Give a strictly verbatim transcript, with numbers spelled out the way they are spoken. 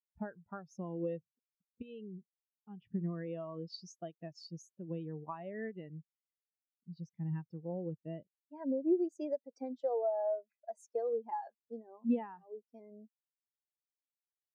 part and parcel with being entrepreneurial. It's just like, that's just the way you're wired, and you just kind of have to roll with it. Yeah, maybe we see the potential of a skill we have, you know? Yeah. How we can